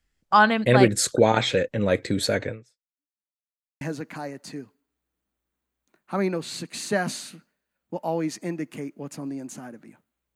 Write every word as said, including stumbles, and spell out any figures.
on him, and like, we'd squash it in like two seconds. Hezekiah too. How many know success will always indicate what's on the inside of you?